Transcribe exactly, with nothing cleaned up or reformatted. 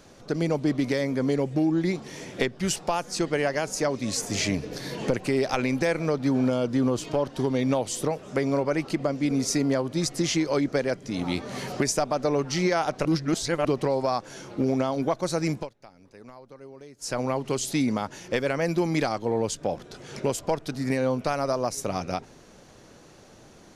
Meno baby gang, meno bulli e più spazio per i ragazzi autistici, perché all'interno di, un, di uno sport come il nostro vengono parecchi bambini semi-autistici o iperattivi. Questa patologia a Trabuzzo trova una, un qualcosa di importante, un'autorevolezza, un'autostima, è veramente un miracolo lo sport. Lo sport ti tiene lontana dalla strada.